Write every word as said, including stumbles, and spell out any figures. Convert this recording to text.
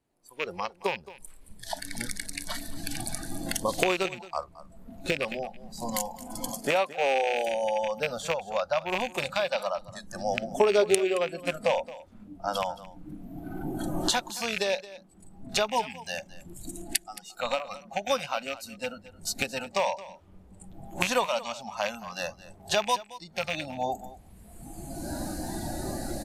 そこで待っとんの。まあこういう時もある。けども、その、琵琶湖での勝負はダブルフックに変えたからって言っても、もうこれだけウイロが出てると、あの、着水で、ジャボンで、あの、引っかかるので、ここに針をついてる、つけてると、後ろからどうしても入るので、ジャボっていった時にもう、